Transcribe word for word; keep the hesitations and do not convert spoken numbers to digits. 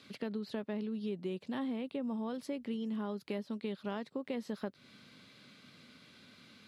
इसका दूसरा पहलू ये देखना है कि माहौल से ग्रीन हाउस गैसों के अखराज को कैसे खत्म